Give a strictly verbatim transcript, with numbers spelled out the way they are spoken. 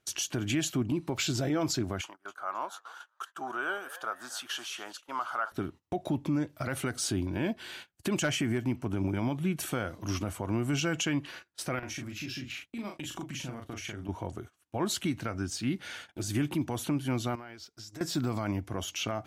z czterdziestu dni poprzedzających właśnie Wielkanoc, który w tradycji chrześcijańskiej ma charakter pokutny, refleksyjny. W tym czasie wierni podejmują modlitwę, różne formy wyrzeczeń, starają się wyciszyć i, no, i skupić na wartościach duchowych. W polskiej tradycji z Wielkim Postem związana jest zdecydowanie prostsza